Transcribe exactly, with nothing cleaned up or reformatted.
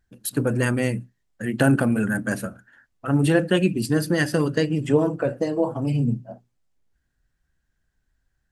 उसके बदले हमें रिटर्न कम मिल रहा है पैसा। और मुझे लगता है कि बिजनेस में ऐसा होता है कि जो हम करते हैं वो हमें ही मिलता है।